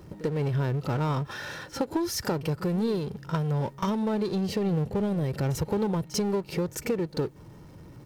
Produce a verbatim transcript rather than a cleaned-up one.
って目に入るから、そこしか逆にあのあんまり印象に残らないから、そこのマッチングを気をつけると